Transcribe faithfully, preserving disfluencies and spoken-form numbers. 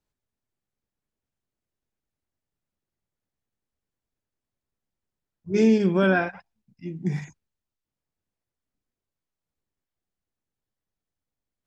Oui, voilà.